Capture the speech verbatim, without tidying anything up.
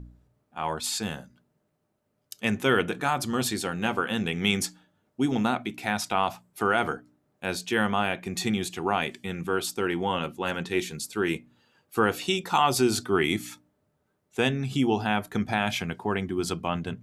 our sin. And third, that God's mercies are never-ending means we will not be cast off forever, as Jeremiah continues to write in verse thirty-one of Lamentations three, "For if he causes grief, then he will have compassion according to his abundant